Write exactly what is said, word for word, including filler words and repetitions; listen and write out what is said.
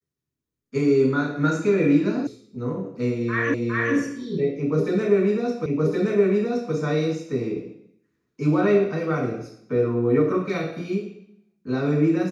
Eh, má más que bebidas, ¿no? Ah, Eh, sí. de en cuestión de bebidas, pues en cuestión de bebidas, pues hay, este, igual hay hay varias, pero yo creo que aquí la bebida